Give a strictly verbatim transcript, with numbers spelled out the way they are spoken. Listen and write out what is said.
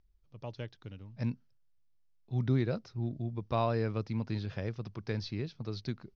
bepaald werk te kunnen doen. En hoe doe je dat? Hoe, hoe bepaal je wat iemand in zich heeft, wat de potentie is? Want dat is natuurlijk